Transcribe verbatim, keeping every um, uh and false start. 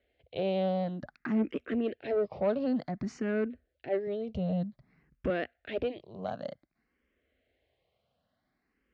And I, I mean, I recorded an episode. I really did. But I didn't love it.